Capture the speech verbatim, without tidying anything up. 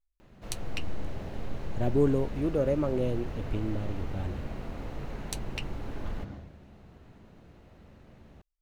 Rabolo yudore mang'eny e piny mar Uganda.